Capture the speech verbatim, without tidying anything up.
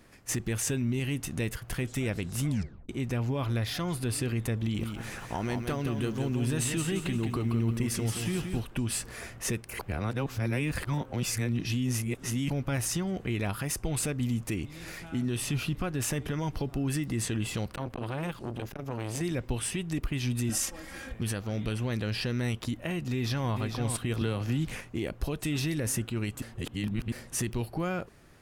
Ces personnes méritent d'être traitées avec dignité et d'avoir la chance de se rétablir. En même temps, nous devons nous assurer que nos communautés sont sûres pour tous. Cette compassion et la responsabilité. Il ne suffit pas de simplement proposer des solutions temporaires ou de favoriser la poursuite des préjudices. Nous avons besoin d'un chemin qui aide les gens à reconstruire leur vie et à protéger la sécurité. C'est pourquoi